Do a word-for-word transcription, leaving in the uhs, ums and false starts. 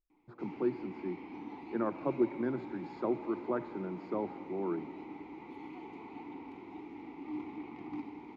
complacency in our public ministry, self-reflection and self-glory.